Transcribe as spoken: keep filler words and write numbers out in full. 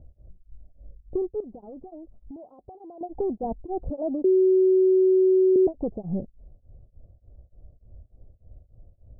କିନ୍ତୁ ଯାଉ ଯାଉ ମୁଁ ଆପଣମାନଙ୍କୁ ଜାତୀୟ ଖେଳ ବିଷୟକୁ ଚାହେଁ।